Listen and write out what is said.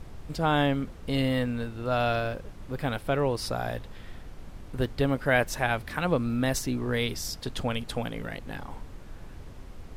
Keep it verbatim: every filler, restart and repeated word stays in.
time in the the kind of federal side, the Democrats have kind of a messy race to twenty twenty right now.